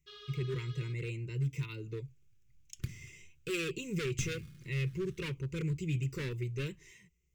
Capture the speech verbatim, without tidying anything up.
anche durante la merenda di caldo. E invece, eh, purtroppo per motivi di Covid,